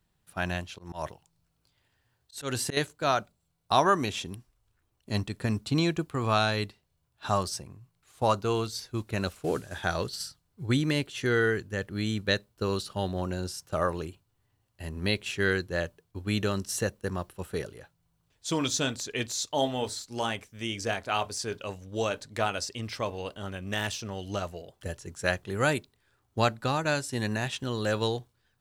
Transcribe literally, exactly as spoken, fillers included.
financial model. So to safeguard our mission and to continue to provide housing for those who can afford a house, we make sure that we vet those homeowners thoroughly and make sure that we don't set them up for failure. So in a sense, it's almost like the exact opposite of what got us in trouble on a national level. That's exactly right. What got us in a national level